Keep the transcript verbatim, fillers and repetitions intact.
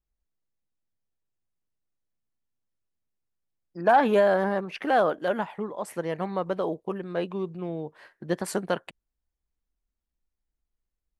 لا، هي مشكلة لقوا لها حلول أصلا. يعني هم بدأوا كل ما يجوا يبنوا داتا سنتر